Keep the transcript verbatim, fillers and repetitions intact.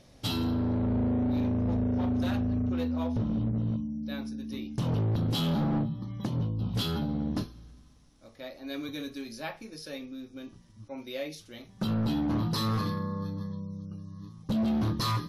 Pop that and pull it off down to the D. Okay, and then we're going to do exactly the same movement from the A string